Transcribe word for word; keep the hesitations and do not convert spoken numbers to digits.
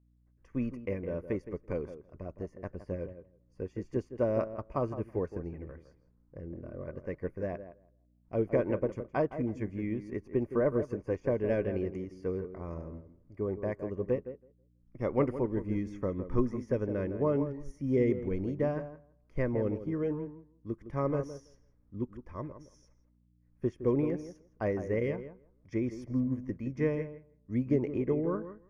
tweet and a Facebook post about this episode. So she's just uh, a positive force in the universe, and I wanted to thank her for that. Uh, we've gotten a bunch of iTunes reviews. It's been forever since I shouted out any of these, so um, going back a little bit. We got wonderful reviews from Posey seven nine one, C A Buenida, Camon Hiran, Luke Thomas, Luke Thomas, Fishbonius, Isaiah, J Smooth the D J, Regan Ador,